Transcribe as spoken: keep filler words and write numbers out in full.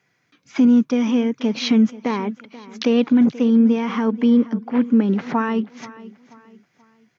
Senator Hill questions that statement, saying there have been a good many fights.